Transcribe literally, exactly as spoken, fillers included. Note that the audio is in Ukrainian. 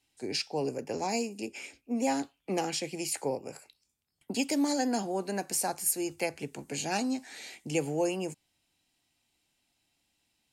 школи в Аделаїді для наших військових. Діти мали нагоду написати свої теплі побажання для воїнів